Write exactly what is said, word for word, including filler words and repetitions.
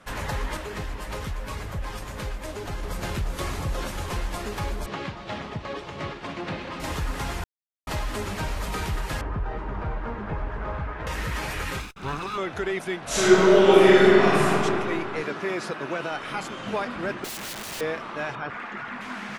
Good evening to all of you. Unfortunately, it appears that the weather hasn't quite read the... There has...